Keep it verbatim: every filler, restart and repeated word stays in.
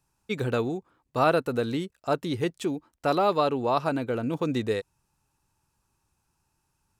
ಚಂಡೀಗಢವು ಭಾರತದಲ್ಲಿ ಅತಿ ಹೆಚ್ಚು ತಲಾವಾರು ವಾಹನಗಳನ್ನು ಹೊಂದಿದೆ.